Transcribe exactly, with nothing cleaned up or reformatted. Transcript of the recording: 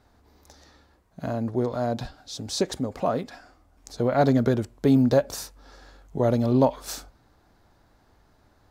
And we'll add some six mil plate. So we're adding a bit of beam depth, we're adding a lot of